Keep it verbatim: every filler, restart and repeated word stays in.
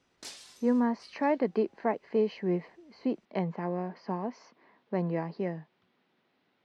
you must try the Deep Fried Fish with Sweet and Sour Sauce when you are here